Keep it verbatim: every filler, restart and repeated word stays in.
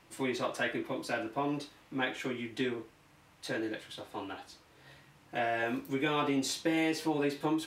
before you start taking pumps out of the pond, make sure you do turn the electrics off on that. Um, regarding spares for all these pumps,